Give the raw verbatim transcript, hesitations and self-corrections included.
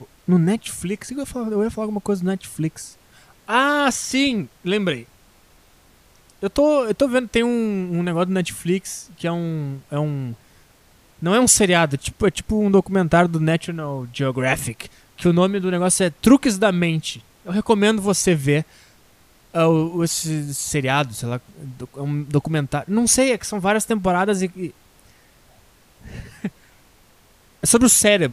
No Netflix? Eu ia falar, eu ia falar alguma coisa do Netflix. Ah, sim! Lembrei. Eu tô, eu tô vendo, tem um, um negócio do Netflix que é um... É um não é um seriado, tipo, é tipo um documentário do National Geographic, que o nome do negócio é Truques da Mente. Eu recomendo você ver uh, esse seriado, sei lá, é um documentário. Não sei, é que são várias temporadas e... é sobre o cérebro.